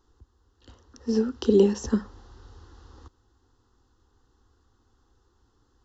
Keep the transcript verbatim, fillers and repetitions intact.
звуки леса